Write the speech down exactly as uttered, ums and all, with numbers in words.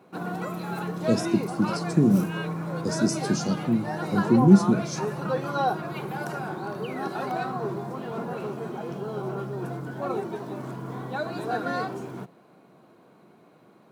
Es gibt viel zu tun, es ist zu schaffen und wir müssen es schaffen.